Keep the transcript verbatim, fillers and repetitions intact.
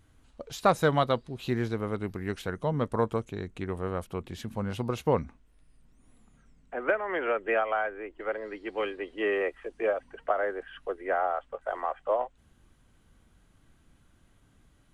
στα θέματα που χειρίζεται βέβαια το Υπουργείο Εξωτερικών, με πρώτο και κύριο βέβαια αυτό τη Συμφωνία των Πρεσπών. Ε, δεν νομίζω ότι αλλάζει η κυβερνητική πολιτική εξαιτίας της παραίτησης Σκοτειά στο θέμα αυτό.